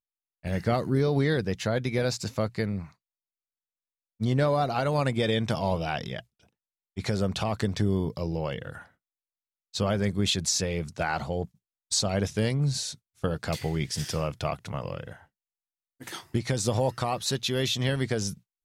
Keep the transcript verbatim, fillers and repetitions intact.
And it got real weird. They tried to get us to fucking... You know what? I don't want to get into all that yet because I'm talking to a lawyer. So I think we should save that whole side of things for a couple weeks until I've talked to my lawyer. Because the whole cop situation here, because